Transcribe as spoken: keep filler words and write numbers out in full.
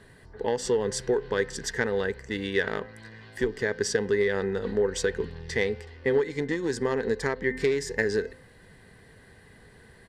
Also on sport bikes, it's kind of like the uh, fuel cap assembly on the motorcycle tank. And what you can do is mount it in the top of your case as a